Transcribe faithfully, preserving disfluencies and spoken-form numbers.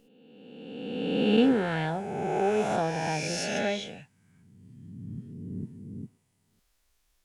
Meanwhile, we thought about his treasure.